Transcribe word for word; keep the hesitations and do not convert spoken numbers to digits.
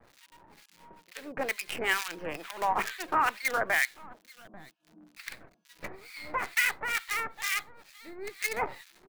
This is gonna be challenging. Hold on. I'll be right back. I'll be right back. Did you see that?